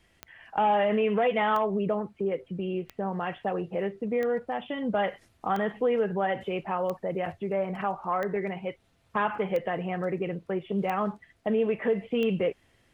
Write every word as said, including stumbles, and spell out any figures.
Uh, I mean, right now, we don't see it to be so much that we hit a severe recession, but honestly, with what Jay Powell said yesterday and how hard they're going to hit, have to hit that hammer to get inflation down, I mean, we could see big